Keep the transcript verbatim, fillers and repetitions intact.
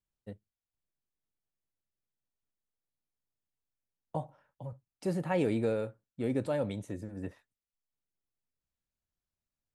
对，哦哦，就是它有一个有一个专有名词，是不是？